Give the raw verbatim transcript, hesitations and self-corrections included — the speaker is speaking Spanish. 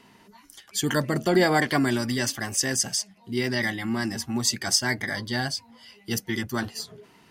Su repertorio abarca melodías francesas, lieder alemanes, música sacra, jazz y espirituales.